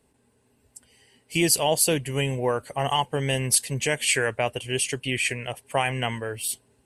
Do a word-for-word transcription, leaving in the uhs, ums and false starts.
He is also doing work on Oppermann's conjecture about the distribution of prime numbers.